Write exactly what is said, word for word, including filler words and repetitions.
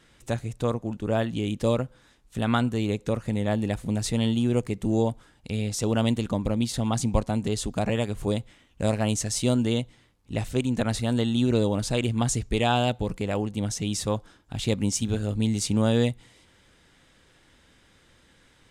Está gestor cultural y editor, flamante director general de la Fundación El Libro, que tuvo eh, seguramente el compromiso más importante de su carrera, que fue la organización de la Feria Internacional del Libro de Buenos Aires, más esperada, porque la última se hizo allí a principios de dos mil diecinueve.